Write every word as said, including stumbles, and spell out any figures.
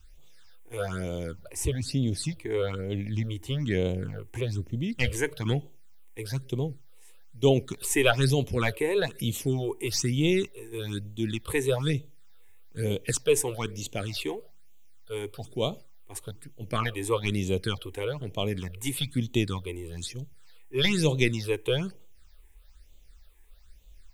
Euh, c'est le signe aussi que euh, les meetings euh, plaisent au public. Exactement, exactement. Donc, c'est la raison pour laquelle il faut essayer euh, de les préserver. Euh, espèces en voie de disparition, euh, pourquoi ? Parce qu'on parlait des organisateurs tout à l'heure, on parlait de la difficulté d'organisation. Les organisateurs